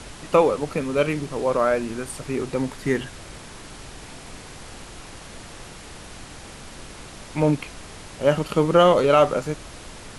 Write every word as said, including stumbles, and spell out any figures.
يطور، ممكن المدرب يطوره عادي، لسه في قدامه كتير. ممكن هياخد خبرة يلعب أساسي